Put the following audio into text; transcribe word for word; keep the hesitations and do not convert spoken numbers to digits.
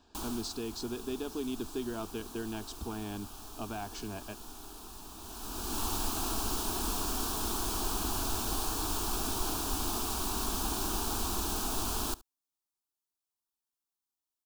a mistake. So they, they definitely need to figure out their, their next plan of action at, at